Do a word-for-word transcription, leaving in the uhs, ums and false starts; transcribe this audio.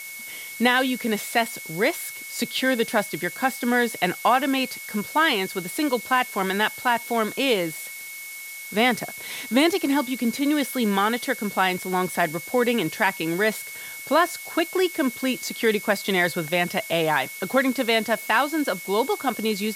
Now you can assess risk, secure the trust of your customers, and automate compliance with a single platform, and that platform is Vanta. Vanta can help you continuously monitor compliance alongside reporting and tracking risk, plus quickly complete security questionnaires with Vanta A I. According to Vanta, thousands of global companies use